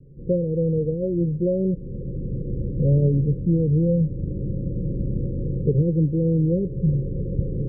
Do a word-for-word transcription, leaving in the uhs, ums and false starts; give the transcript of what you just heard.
But I don't know why it was blown. Uh, you can see it here. It hasn't blown yet.